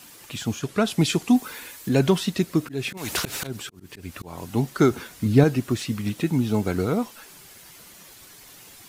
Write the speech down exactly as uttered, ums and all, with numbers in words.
qui sont sur place, mais surtout, la densité de population est très faible sur le territoire. Donc, euh, il y a des possibilités de mise en valeur.